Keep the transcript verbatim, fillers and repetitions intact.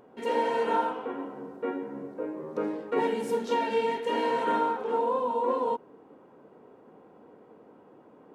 Per